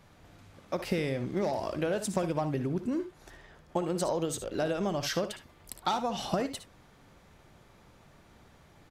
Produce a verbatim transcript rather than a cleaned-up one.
Okay, ja, in der letzten Folge waren wir looten. Und unser Auto ist leider immer noch Schrott. Aber heute